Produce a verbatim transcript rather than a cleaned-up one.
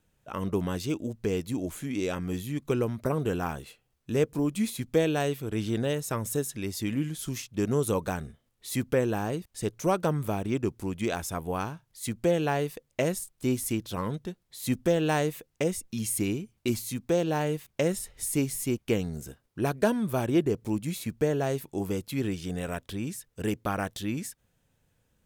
endommagés ou perdus au fur et à mesure que l'homme prend de l'âge. Les produits Superlife régénèrent sans cesse les cellules souches de nos organes. Superlife, c'est trois gammes variées de produits à savoir Superlife S T C trente, Superlife S I C et Superlife S C C quinze. La gamme variée des produits Superlife aux vertus régénératrices, réparatrices,